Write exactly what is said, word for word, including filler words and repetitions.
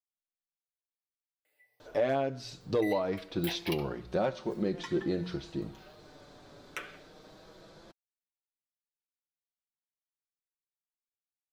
adds the life to the story. That's what makes it interesting.